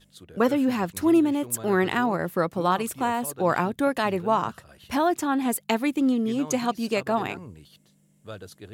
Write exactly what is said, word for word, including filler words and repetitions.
Whether you have twenty minutes or an hour for a Pilates class or outdoor guided walk, Peloton has everything you need to help you get going.